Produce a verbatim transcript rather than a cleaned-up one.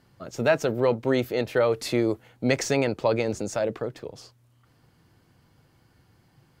So that's a real brief intro to mixing and plugins inside of Pro Tools.